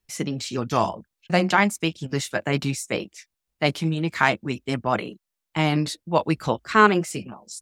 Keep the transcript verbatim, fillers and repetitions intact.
listening to your dog. They don't speak English, but they do speak. They communicate with their body and what we call calming signals.